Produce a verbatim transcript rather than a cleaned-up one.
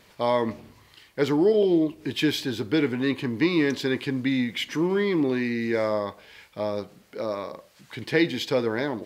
Um, as a rule, it just is a bit of an inconvenience, and it can be extremely uh, uh, uh, contagious to other animals.